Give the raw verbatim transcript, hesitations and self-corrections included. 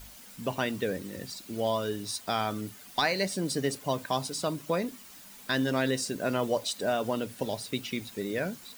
behind doing this was um, I listened to this podcast at some point, and then I listened and I watched uh, one of Philosophy Tube's videos,